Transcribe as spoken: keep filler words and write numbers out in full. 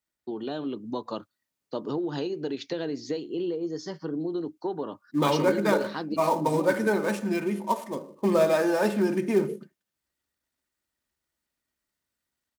ولا يملك بقر. طب هو هيقدر يشتغل إزاي إلا إذا سافر المدن الكبرى ما هو ده عشان يقدر كده يحقق ما هو ما هو ده كده ما يبقاش من الريف أصلًا، ما لا يعيش من الريف.